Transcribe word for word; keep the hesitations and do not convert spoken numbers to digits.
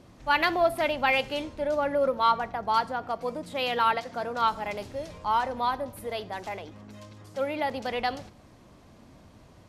பண மோசடி வழக்கில் திருவள்ளூர் மாவட்ட பாஜக பொதுச் செயலாளர் கருணாகரனுக்கு ஆறு மாதம் சிறை தண்டனை. தொழிலதிபரிடம்